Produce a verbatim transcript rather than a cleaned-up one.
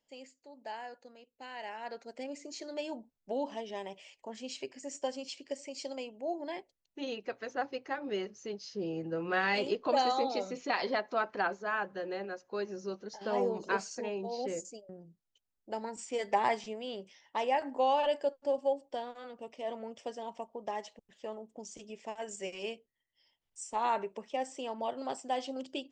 sem estudar, eu tô meio parada, eu tô até me sentindo meio burra já, né? Quando a gente fica sem estudar, a gente fica se sentindo meio burro, né? Fica, a pessoa fica mesmo sentindo, mas e como se sentisse Então, se ah, já tô atrasada, né, nas coisas, os outros ai, eu, estão eu à sou frente. assim, dá uma ansiedade em mim. Aí agora que eu tô voltando, que eu quero muito fazer uma faculdade, porque eu não consegui fazer, sabe? Porque assim, eu moro numa cidade muito